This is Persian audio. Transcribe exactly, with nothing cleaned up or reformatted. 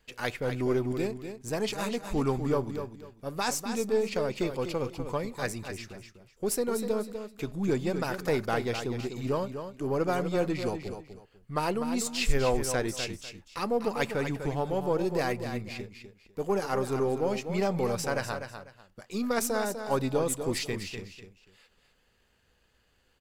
اکبر لوره بوده، زنش اهل کلمبیا بوده و وصل بوده به شبکه قاچاق کوکائین از این کشور. حسین علیداد که گویا یه مقطعی برگشته بوده ایران، دوباره برمیگرده ژاپن. معلوم نیست چرا و سر چی، اما با اکبر یوکوهاما وارد درگیری میشه. به قول اراذل اوباش میرن بالا سر هم و این وسط آدیداس کشته میشه.